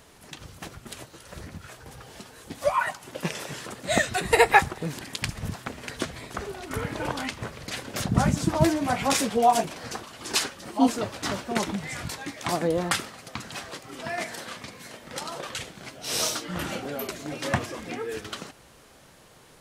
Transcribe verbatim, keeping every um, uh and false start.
Why is this rolling in my house in Hawaii? Also, the Philippines. Oh, yeah.